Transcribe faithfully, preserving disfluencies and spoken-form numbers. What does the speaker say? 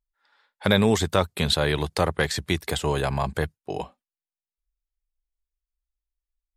Hänen uusi takkinsa ei ollut tarpeeksi pitkä suojaamaan Peppua.